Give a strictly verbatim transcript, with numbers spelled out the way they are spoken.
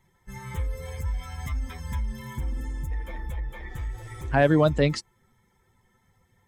Hi, everyone. Thanks.